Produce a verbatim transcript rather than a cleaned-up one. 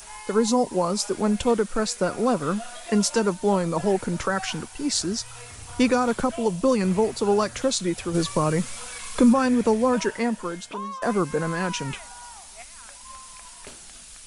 The result was that when Toda pressed that lever, instead of blowing the whole contraption to pieces, he got a couple of billion volts of electricity through his body, combined with a larger amperage than has ever been imagined.